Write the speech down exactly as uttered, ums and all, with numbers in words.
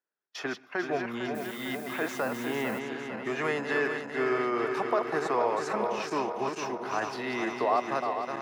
칠팔공님, 이팔사님 요즘에 이제 그 텃밭에서 상추, 고추, 가지 또 아파트